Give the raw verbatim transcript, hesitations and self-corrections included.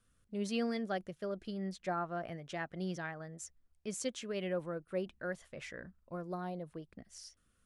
New Zealand, like the Philippines, Java, and the Japanese islands, is situated over a great earth fissure, or line of weakness.